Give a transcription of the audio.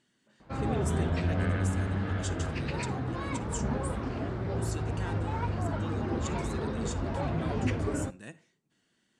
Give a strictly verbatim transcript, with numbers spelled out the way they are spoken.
Feministlerin hareketli isyanlarına bakış açılarıyla cevap vermeye çalışıyoruz. Bu sırada kendi alanımızda dalı proje eseri değişen iki bin altı yılında